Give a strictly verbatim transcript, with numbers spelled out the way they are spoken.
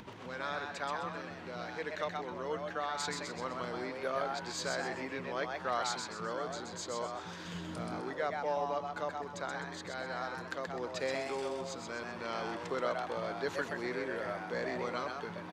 Went out of town and uh, hit a couple of road crossings, and one of my lead dogs decided he didn't like crossing the roads, and so uh, we got balled up a couple of times, got out of a couple of tangles, and then uh, we put up a different leader. Uh, Betty went up and